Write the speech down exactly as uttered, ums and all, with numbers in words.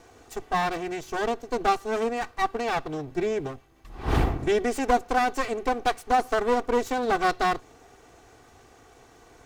ਛੁਪਾ ਰਹੇ ਨੇ ਸ਼ੋਹਰਤ ਤੇ ਦੱਸ ਰਹੇ ਨੇ ਆਪਣੇ ਆਪ ਨੂੰ ਗਰੀਬ। ਬੀਬੀਸੀ ਦਫ਼ਤਰਾਂ 'ਚ ਇਨਕਮ ਟੈਕਸ ਦਾ ਸਰਵੇ ਆਪਰੇਸ਼ਨ ਲਗਾਤਾਰ